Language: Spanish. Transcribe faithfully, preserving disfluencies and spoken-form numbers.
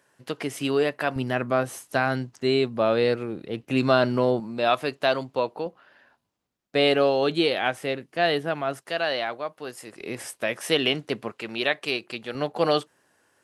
Siento que sí voy a caminar bastante, va a haber, el clima no me va a afectar un poco, pero oye, acerca de esa máscara de agua, pues e- está excelente, porque mira que, que yo no conozco.